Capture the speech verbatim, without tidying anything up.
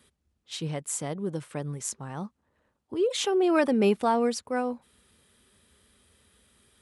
she had said with a friendly smile. "Will you show me where the Mayflowers grow?"